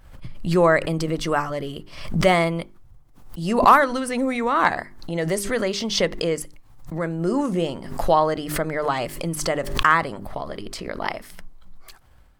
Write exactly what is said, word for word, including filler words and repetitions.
your individuality, then you are losing who you are. You know, this relationship is removing quality from your life instead of adding quality to your life.